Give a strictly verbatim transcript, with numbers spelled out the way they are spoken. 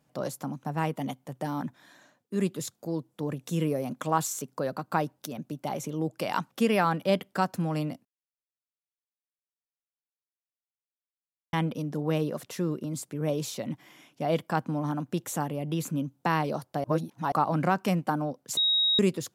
toista, mutta mä väitän, että tämä on yrityskulttuurikirjojen klassikko, joka kaikkien pitäisi lukea. Kirja on Ed Catmullin Stand in the Way of True Inspiration. Ja Ed Catmullhan on Pixar ja Disneyn pääjohtaja, joka on rakentanut yritys